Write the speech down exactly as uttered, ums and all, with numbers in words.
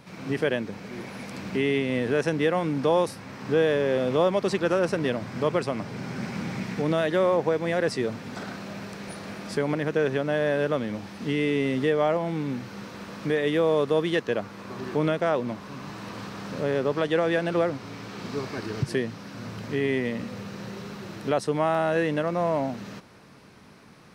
diferente. Y descendieron dos, de, dos motocicletas descendieron, dos personas. Uno de ellos fue muy agresivo, según manifestaciones de lo mismo. Y llevaron de ellos dos billeteras, uno de cada uno. Eh, dos playeros había en el lugar. Dos playeros. Sí. Y la suma de dinero no...